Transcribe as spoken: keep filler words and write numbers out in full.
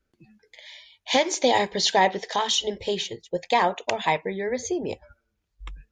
Hence they are prescribed with caution in patients with gout or hyperuricemia.